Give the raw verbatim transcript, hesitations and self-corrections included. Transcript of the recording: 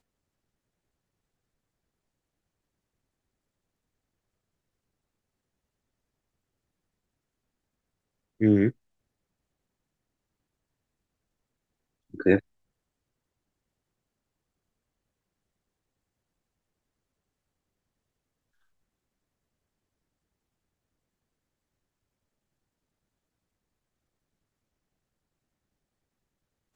Mhm. Okay.